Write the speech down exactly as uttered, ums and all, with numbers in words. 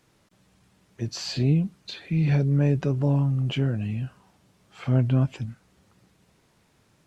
It seemed he had made the long journey for nothing.